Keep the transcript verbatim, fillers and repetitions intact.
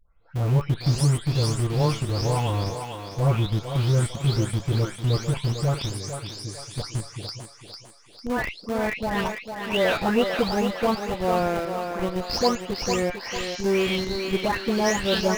Moi, ce qui me plaît aussi dans le jeu de rôle, c'est d'avoir, euh, voilà, de, de trouver un petit peu de, de thématiques matières comme ça, c'est super cool. Ouais, ouais, clairement. Un autre bon point pour euh, les médecins, c'est que les, les personnages bien